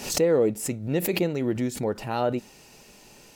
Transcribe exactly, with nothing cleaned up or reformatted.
Steroids significantly reduce mortality